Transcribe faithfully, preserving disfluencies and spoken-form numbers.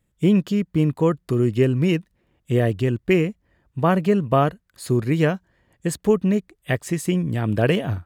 ᱤᱧ ᱠᱤ ᱯᱤᱱᱠᱳᱰ ᱛᱩᱨᱩᱭᱜᱮᱞ ᱢᱤᱫ ,ᱮᱭᱟᱭᱜᱮᱞ ᱯᱮ ,ᱵᱟᱨᱜᱮᱞ ᱵᱟᱨ ᱥᱩᱨ ᱨᱮᱭᱟᱜ ᱥᱯᱩᱴᱱᱤᱠ ᱮᱠᱥᱤᱱᱤᱧ ᱧᱟᱢ ᱫᱟᱲᱮᱭᱟᱜᱼᱟ ?